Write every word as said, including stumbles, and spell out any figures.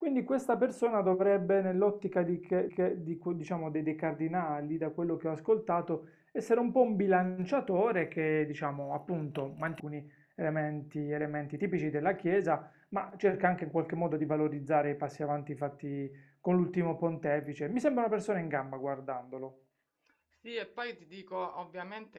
Quindi questa persona dovrebbe, nell'ottica di, che- che- di que- diciamo, dei, dei cardinali, da quello che ho ascoltato, essere un po' un bilanciatore che, diciamo, appunto, mantiene alcuni elementi, elementi tipici della Chiesa, ma cerca anche in qualche modo di valorizzare i passi avanti fatti con l'ultimo pontefice. Mi sembra una persona in gamba guardandolo. Sì, e poi ti dico, ovviamente